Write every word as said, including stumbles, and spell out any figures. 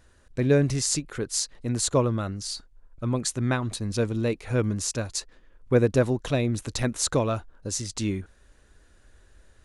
They learned his secrets in the Scholarmans, amongst the mountains over Lake Hermannstadt, where the devil claims the tenth scholar as his due.